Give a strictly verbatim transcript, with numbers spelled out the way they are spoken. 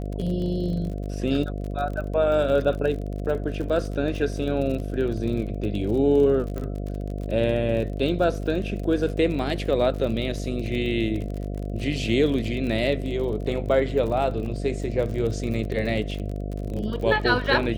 E Sim, lá dá pra, dá pra ir pra curtir bastante, assim, um friozinho interior. É, tem bastante coisa temática lá também, assim, de, de gelo, de neve. Eu tenho bar gelado, não sei se você já viu assim na internet. O, muito o legal, já vi.